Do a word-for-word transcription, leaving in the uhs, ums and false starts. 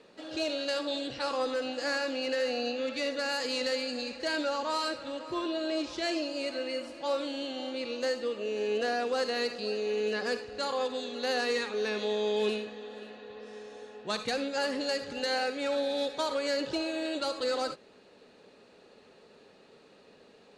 لهم حرما آمنا يجبى إليه ثمرات كل شيء رزقا من لدنا ولكن أكثرهم لا يعلمون وكم أهلكنا من قرية بطرت